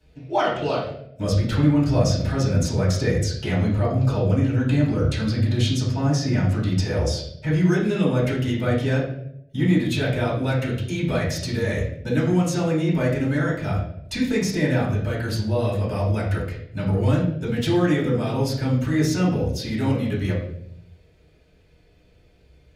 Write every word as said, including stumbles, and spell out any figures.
What a play. Must be twenty-one plus and present in select states. Gambling problem? Call one eight hundred gambler. Terms and conditions apply. See app for details. Have you ridden an electric e-bike yet? You need to check out Electric E-Bikes today, the number one selling e-bike in America. Two things stand out that bikers love about Electric. Number one, the majority of their models come pre-assembled, so you don't need to be a